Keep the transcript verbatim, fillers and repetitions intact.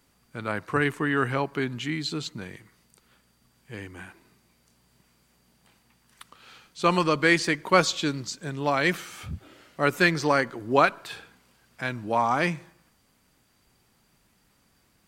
And I pray for your help in Jesus' name. Amen. Some of the basic questions in life are things like what and why.